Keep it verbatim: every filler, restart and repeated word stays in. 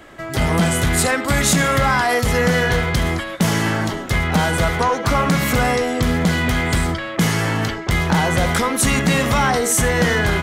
Now as the temperature rises, as our boat come to flames, as I come to devices.